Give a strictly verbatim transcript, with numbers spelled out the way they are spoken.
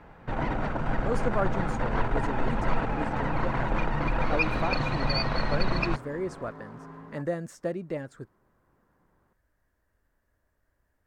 Most of Arjun's story was a retelling of his journey to heaven, how he fought Shiva, learned to use various weapons, and then studied dance with